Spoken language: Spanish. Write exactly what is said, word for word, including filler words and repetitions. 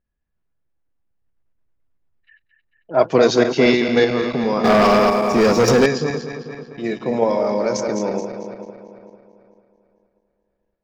Ah, por eso hay que ir mejor como a, si vas a hacer eso, ir como a horas que no,